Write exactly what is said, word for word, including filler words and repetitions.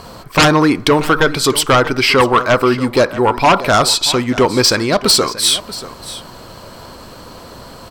Finally, don't forget to subscribe to the show wherever you get your podcasts so you don't miss any episodes.